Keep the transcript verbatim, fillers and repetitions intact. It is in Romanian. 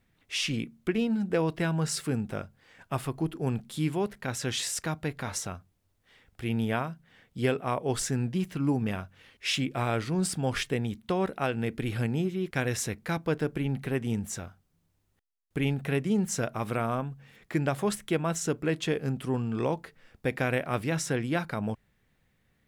și, plin de o teamă sfântă, a făcut un chivot ca să-și scape casa. Prin ea, el a osândit lumea și a ajuns moștenitor al neprihănirii care se capătă prin credință. Prin credință, Avraam, când a fost chemat să plece într-un loc pe care avea să-l ia ca moștenitor,